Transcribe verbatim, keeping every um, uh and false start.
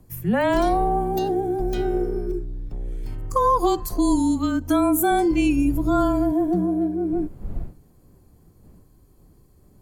Fleurs qu'on retrouve dans un livre.